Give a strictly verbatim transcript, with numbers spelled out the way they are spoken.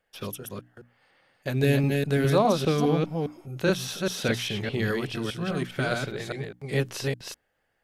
filter. And then there's also this, this section here, which is really fascinating. It's